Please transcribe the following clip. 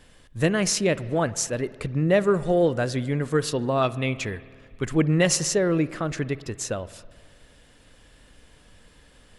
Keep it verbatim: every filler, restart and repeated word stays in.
Then I see at once that it could never hold as a universal law of nature, but would necessarily contradict itself.